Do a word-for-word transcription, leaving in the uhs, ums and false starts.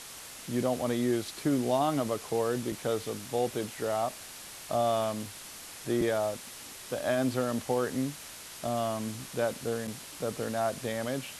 You don't want to use too long of a cord because of voltage drop. Um, the uh, the ends are important, um, that they're in, that they're not damaged.